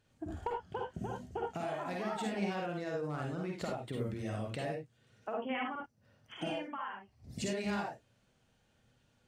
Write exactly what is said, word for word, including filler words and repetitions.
All right, I got Jenny Howard on the other line. Let me talk to her, B L, okay? Okay, I'm on standby. Uh, Jenny Howard.